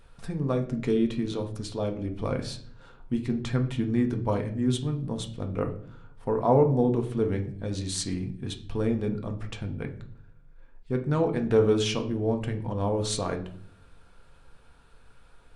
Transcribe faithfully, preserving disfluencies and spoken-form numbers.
Nothing like the gaieties of this lively place. We can tempt you neither by amusement nor splendor, for our mode of living, as you see, is plain and unpretending. Yet no endeavours shall be wanting on our side